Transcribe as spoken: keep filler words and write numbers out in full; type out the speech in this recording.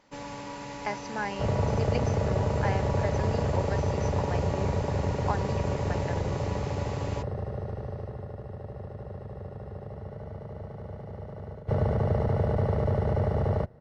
As my siblings know, I am presently overseas on my leave, on leave with my family.